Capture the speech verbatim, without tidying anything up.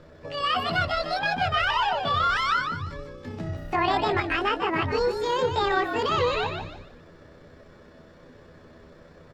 それでもあなたは飲酒運転をするん？